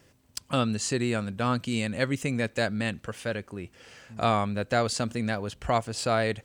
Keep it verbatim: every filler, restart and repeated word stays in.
um, the city on the donkey, and everything that that meant prophetically, um, that that was something that was prophesied